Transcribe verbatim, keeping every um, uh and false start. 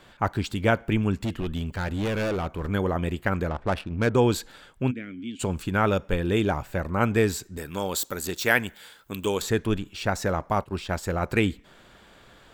A câștigat primul titlu din carieră la turneul american de la Flushing Meadows, unde a învins-o în finală pe Leila Fernandez, de nouăsprezece ani, în două seturi, șase la patru, șase la trei.